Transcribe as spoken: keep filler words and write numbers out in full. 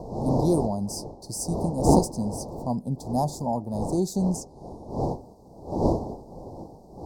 and dear ones to seeking assistance from international organizations